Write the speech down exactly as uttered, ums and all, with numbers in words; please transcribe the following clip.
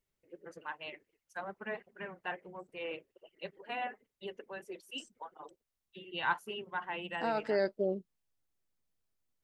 yo creo que se imagina. Sabe pre preguntar como que es mujer y yo te puedo decir sí o no. Y así vas a ir a Ah, ok, adivinar. ok.